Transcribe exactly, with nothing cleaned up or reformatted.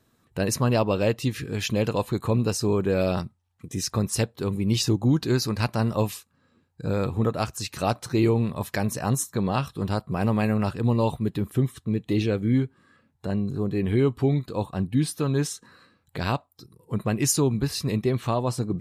Dann ist man ja aber relativ schnell darauf gekommen, dass so der dieses Konzept irgendwie nicht so gut ist und hat dann auf äh, hundertachtzig Grad Drehung auf ganz ernst gemacht und hat meiner Meinung nach immer noch mit dem fünften, mit Déjà-vu, dann so den Höhepunkt auch an Düsternis gehabt. Und man ist so ein bisschen in dem Fahrwasser